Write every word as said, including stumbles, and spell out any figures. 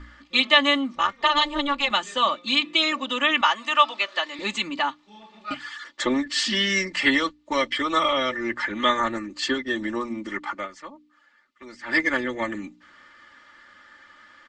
일단은 막강한 현역에 맞서 일 대일 구도를 만들어 보겠다는 의지입니다. 정치 개혁과 변화를 갈망하는 지역의 민원들을 받아서 그런 걸 잘 해결하려고 하는